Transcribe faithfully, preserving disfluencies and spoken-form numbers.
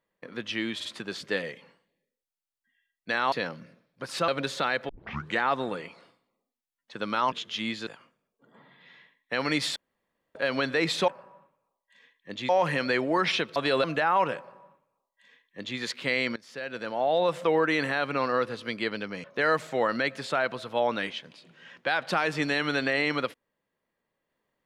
the Jews to this day. Now, him, but some seven disciples from Galilee to the mount Jesus. And when he saw, and when they saw, and Jesus saw him, they worshipped. All the eleven doubted. And Jesus came and said to them, all authority in heaven and on earth has been given to me. Therefore, make disciples of all nations, baptizing them in the name of the